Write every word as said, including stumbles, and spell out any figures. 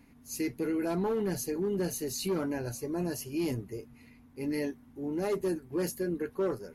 Se programó una segunda sesión a la semana siguiente en el United Western Recorder.